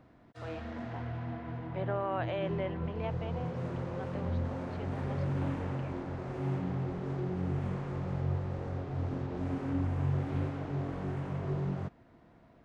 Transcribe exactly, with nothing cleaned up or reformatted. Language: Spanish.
Voy a intentar. Pero el Emilia Pérez no te gustó, siendo música,